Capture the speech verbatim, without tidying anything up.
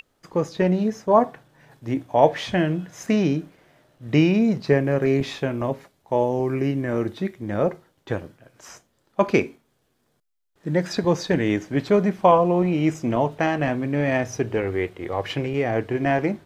Question is what? The option C, degeneration of cholinergic nerve terminals. Okay. The next question is, which of the following is not an amino acid derivative? Option A, adrenaline.